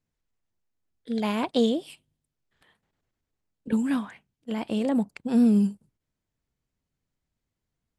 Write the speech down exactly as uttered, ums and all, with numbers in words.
Lá é. Đúng rồi, lá é là một ừm.